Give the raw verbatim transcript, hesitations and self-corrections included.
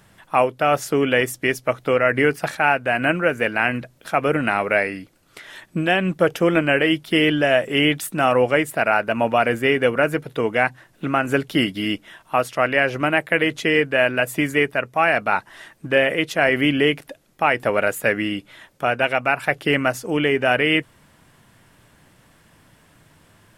او تاسو له اس بي اس پښتو رادیو څخه د نن ورځې لاند خبرونه اورئ. نن په ټوله نړۍ کې له ایډز ناروغۍ سره د مبارزې د ورځې په توګه لمانځل کیږي. استرالیا ژمنه کړې چې د لسیزې تر پایه به د ایچ آی وی لیګ پای ته ورسوي. په دغه برخه کې مسؤل ادارې